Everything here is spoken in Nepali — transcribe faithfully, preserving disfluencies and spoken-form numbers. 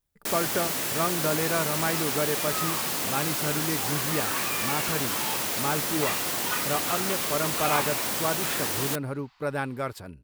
एकपल्ट रङ दलेर रमाइलो गरेपछि मानिसहरूले गुजिया, माथरी, माल्पुवा र अन्य परम्परागत स्वादिष्ट भोजनहरू प्रदान गर्छन्।